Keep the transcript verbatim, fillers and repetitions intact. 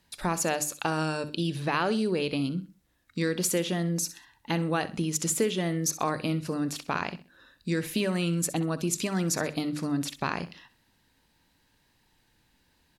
process of evaluating your decisions and what these decisions are influenced by, your feelings and what these feelings are influenced by.